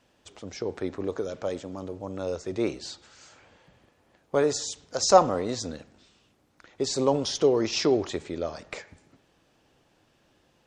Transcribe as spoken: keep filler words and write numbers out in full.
I'm sure people look at that page and wonder what on earth it is. Well, it's a summary, isn't it? It's a long story short, if you like.